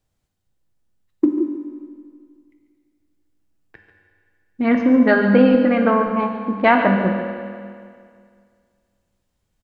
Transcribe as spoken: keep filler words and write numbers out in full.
मेरे से तो जलते ही इतने लोग हैं कि क्या कर सकते।